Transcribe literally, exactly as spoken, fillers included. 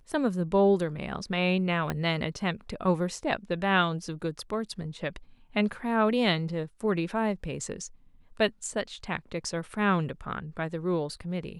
Some of the bolder males may now and then attempt to overstep the bounds of good sportsmanship and crowd in to forty-five paces, but such tactics are frowned upon by the Rules Committee.